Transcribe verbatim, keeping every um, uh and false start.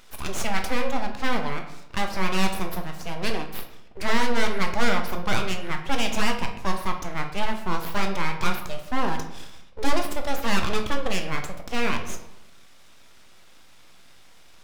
and she returned to the parlor after an absence of a few minutes, drawing on her gloves and buttoning her pretty jacket close up to her beautiful, slender, dusty foot. Dennis took his hat and accompanied her to the carriage.